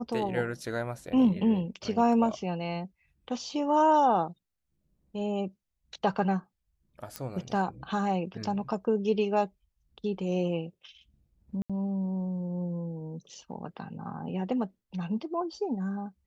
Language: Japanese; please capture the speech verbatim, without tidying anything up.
あて色々と、違いますよね、うん入れるうん、ポイン違いまトは。すよね。私は、ええ、豚かな。あ、そうなんです豚、ね。はい、豚のうん。角切りが好きで、うーん、そうだな。いや、でも、なんでも美味しいな。